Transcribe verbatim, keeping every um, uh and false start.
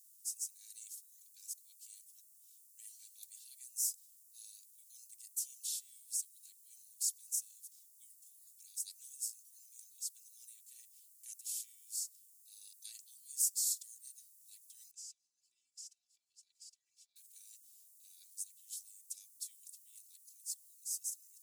Cincinnati for a basketball camp with, ran by Bobby Huggins. Uh, we wanted to get team shoes that were like way more expensive. We were poor, but I was like, no, this is important to me. I'm going to spend the money, okay? Got the shoes. Uh, I always started, like during the summer league stuff, I was like a starting five guy. Uh, I was like usually top two or three in like point scored and assist and everything.